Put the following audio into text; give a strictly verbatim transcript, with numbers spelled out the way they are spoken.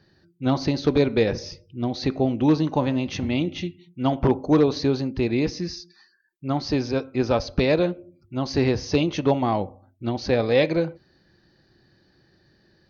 não se ensoberbece, não se conduz inconvenientemente, não procura os seus interesses, não se exaspera, não se ressente do mal, não se alegra,